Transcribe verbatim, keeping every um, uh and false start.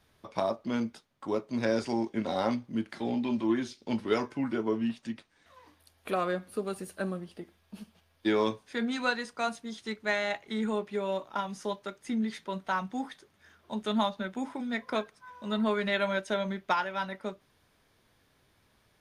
Apartment, Gartenhäusl in einem mit Grund und alles und Whirlpool, der war wichtig. Glaube ich, sowas ist immer wichtig. Ja. Für mich war das ganz wichtig, weil ich habe ja am Sonntag ziemlich spontan gebucht und dann haben sie meine Buchung nicht gehabt und dann habe ich nicht einmal selber mit Badewanne gehabt.